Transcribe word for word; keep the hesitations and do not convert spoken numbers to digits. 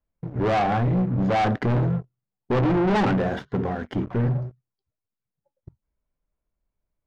Rye, vodka, what do you want? Asked the barkeeper.